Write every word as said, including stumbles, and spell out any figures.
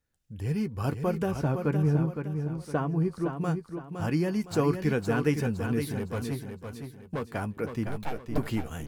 धेरै भरपर्दा सहकर्मीहरू सामूहिक रूपमा हरियाली चौरतिर जाँदैछन् भन्ने सुनेपछि म कामप्रति दुखी भएँ।